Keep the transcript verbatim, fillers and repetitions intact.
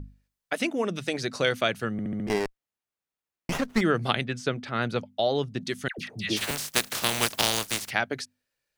I think one of the things that clarified for me is you have to be reminded sometimes of all of the different conditions that come with all of these CapEx.